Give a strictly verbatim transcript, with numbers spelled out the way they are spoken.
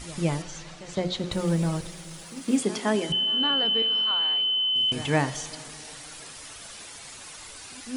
Yes, said Chateau Renaud. He's Italian. Malibu High. He dressed.